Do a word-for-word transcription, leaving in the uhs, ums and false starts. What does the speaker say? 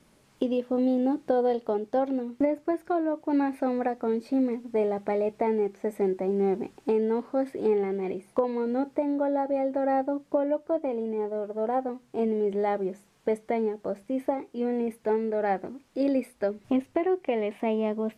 y difumino todo el contorno. Después coloco una sombra con shimmer de la paleta Net sesenta y nueve en ojos y en la nariz. Como no tengo labial dorado, coloco delineador dorado en mis labios, pestaña postiza y un listón dorado, y listo. Espero que les haya gustado